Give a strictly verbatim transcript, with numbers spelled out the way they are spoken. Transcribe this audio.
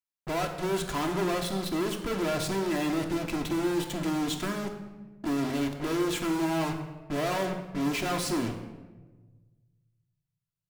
but his convalescence is progressing, and if he continues to gain strength, in eight days from now, well, we shall see.